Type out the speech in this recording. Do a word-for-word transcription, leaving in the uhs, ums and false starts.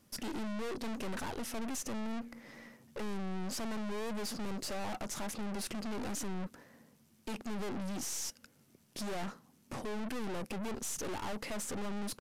måske imod den generelle folkestemning, øhm, så er man med, hvis man tør at træffe nogle beslutninger, som ikke nødvendigvis giver pote eller gevinst eller afkast, eller måske